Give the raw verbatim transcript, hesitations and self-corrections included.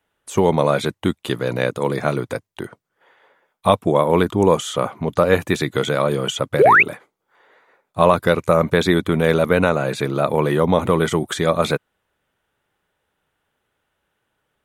Suomalaiset tykkiveneet oli hälytetty. Apua oli tulossa, mutta ehtisikö se ajoissa perille? Alakertaan pesiytyneillä venäläisillä oli jo mahdollisuuksia asettaa